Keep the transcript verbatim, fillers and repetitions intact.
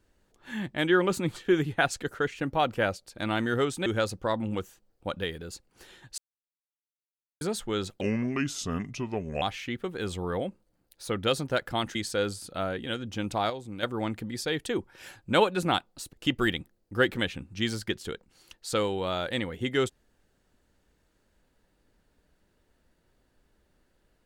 And you're listening to the Ask a Christian podcast, and I'm your host, Nick, who has a problem with what day it is. Jesus was only sent to the lost sheep of Israel, so doesn't that contrary says, uh, you know, the Gentiles and everyone can be saved too? No, it does not. Keep reading. Great Commission. Jesus gets to it. So uh, anyway, he goes